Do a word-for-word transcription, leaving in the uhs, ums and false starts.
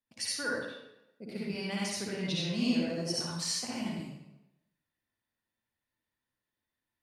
expert. It could be an expert engineer that's outstanding.